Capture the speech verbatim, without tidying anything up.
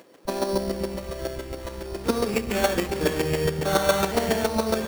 तू ही प्यार करता है मुझे।